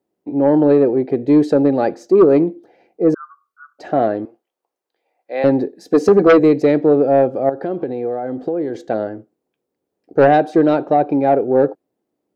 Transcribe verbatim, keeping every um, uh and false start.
normally that we could do something like stealing is time. And specifically the example of, of our company or our employer's time. Perhaps you're not clocking out at work